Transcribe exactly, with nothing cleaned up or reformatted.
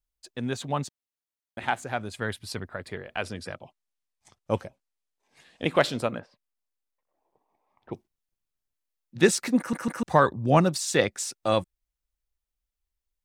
in this one, it has to have this very specific criteria as an example. Okay. Any questions on this? Cool. This concludes part one of six of